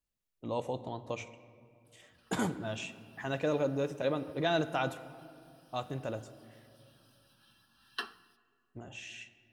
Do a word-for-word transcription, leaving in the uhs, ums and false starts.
اللي هو فوق ال تمنتاشر. ماشي، احنا كده لغايه دلوقتي تقريبا رجعنا للتعادل. اه اتنين تلاتة. ماشي.